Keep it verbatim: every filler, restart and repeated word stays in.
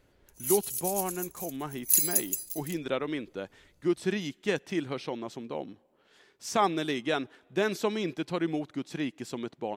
Låt barnen komma hit till mig och hindra dem inte. Guds rike tillhör sådana som dem. Sannoliken, den som inte tar emot Guds rike som ett barn